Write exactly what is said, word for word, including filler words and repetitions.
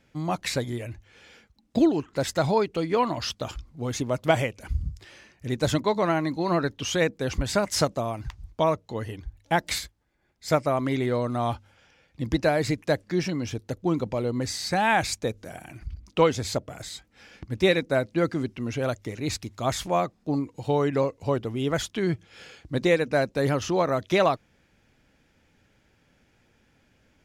maksajien kulut tästä hoitojonosta voisivat vähetä. Eli tässä on kokonaan niin kuin unohdettu se, että jos me satsataan palkkoihin X sata miljoonaa, niin pitää esittää kysymys, että kuinka paljon me säästetään toisessa päässä. Me tiedetään, että työkyvyttömyyseläkkeen riski kasvaa, kun hoito, hoito viivästyy. Me tiedetään, että ihan suoraan Kela